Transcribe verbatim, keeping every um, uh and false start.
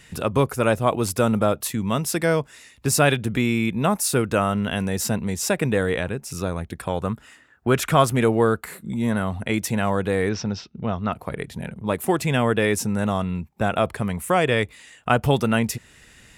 A book that I thought was done about two months ago decided to be not so done, and they sent me secondary edits, as I like to call them, which caused me to work, you know, eighteen-hour days, and it's, well, not quite eighteen, like fourteen-hour days, and then on that upcoming Friday, I pulled a nineteen...